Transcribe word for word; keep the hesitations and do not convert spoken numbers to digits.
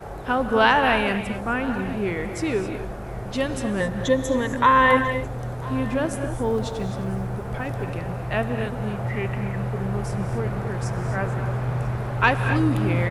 How glad I am to find you here, too. Gentlemen, gentlemen, I... He addressed the Polish gentleman with the pipe again, evidently taking him for the most important person present. I flew here